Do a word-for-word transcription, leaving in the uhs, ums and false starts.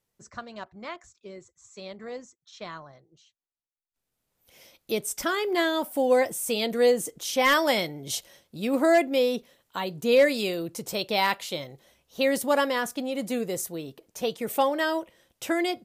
Coming up next is Sandra's Challenge. It's time now for Sandra's Challenge. You heard me. I dare you to take action. Here's what I'm asking you to do this week. Take your phone out, turn it